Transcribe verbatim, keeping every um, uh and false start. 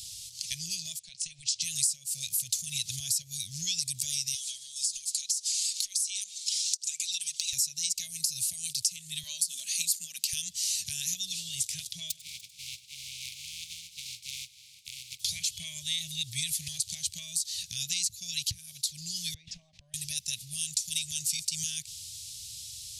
and a little offcuts there, which generally sell for, for twenty at the most. So we're really good value there on our rollers and offcuts. Across here, they get a little bit bigger. So these go into the five to ten metre rolls, and I've got heaps more to come. Uh, have a look at all these cut pile. Plush pile there, have a look at beautiful, nice plush piles. Uh, these quality carpets would normally retail up around about that one twenty, one fifty mark.